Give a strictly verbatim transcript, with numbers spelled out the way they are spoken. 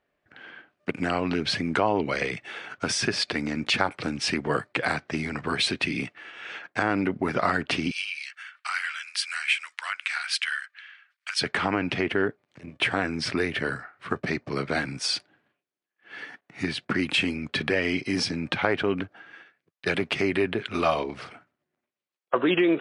but now lives in Galway, assisting in chaplaincy work at the university, and with R T E, Ireland's national broadcaster, as a commentator and translator for papal events. His preaching today is entitled Dedicated Love. A reading